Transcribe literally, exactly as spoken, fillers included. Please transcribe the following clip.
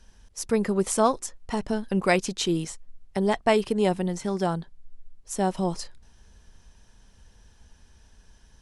Sprinkle with salt, pepper and grated cheese, and let bake in the oven until done. Serve hot.